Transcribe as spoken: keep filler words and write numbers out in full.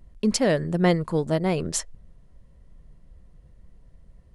In turn, the men called their names.